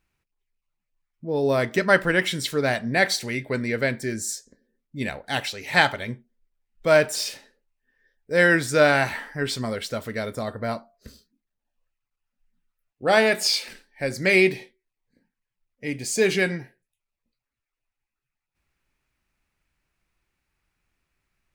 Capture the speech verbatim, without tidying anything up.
We'll uh, get my predictions for that next week when the event is, you know, actually happening. But there's uh, there's some other stuff we got to talk about. Riot has made a decision